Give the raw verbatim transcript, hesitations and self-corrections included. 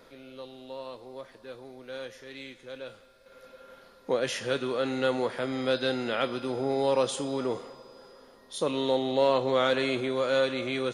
إلا الله وحده لا شريك له وأشهد أن محمدًا عبده ورسوله صلى الله عليه وآله وسلم